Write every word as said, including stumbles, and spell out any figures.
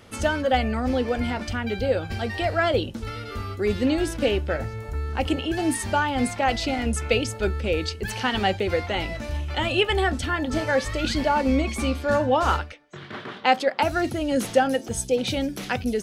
It's done that I normally wouldn't have time to do, like get ready, read the newspaper. I can even spy on Scott Shannon's Facebook page. It's kind of my favorite thing. And I even have time to take our station dog Mixie for a walk. After everything is done at the station, I can just